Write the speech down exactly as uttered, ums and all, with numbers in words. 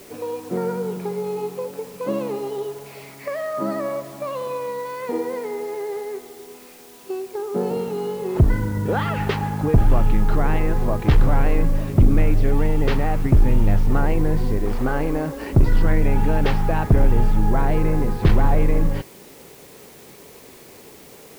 Quit fucking crying, fucking crying. You majoring in everything that's minor, shit is minor. This train ain't gonna stop, girl, is you riding, is you riding?